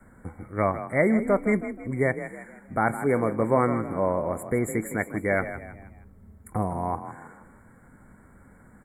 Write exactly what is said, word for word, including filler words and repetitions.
eljutatni, ugye, bár folyamatban van a, a SpaceX-nek ugye a